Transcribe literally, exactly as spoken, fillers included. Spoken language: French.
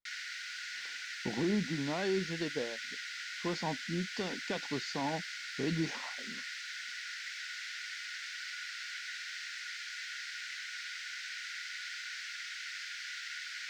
Rue du Neige des Bergs, soixante-huit, quatre cents Riedisheim